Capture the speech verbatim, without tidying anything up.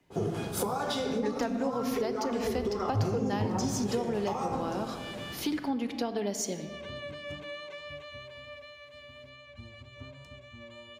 Le tableau reflète les fêtes patronales d'Isidore le Laboureur, fil conducteur de la série.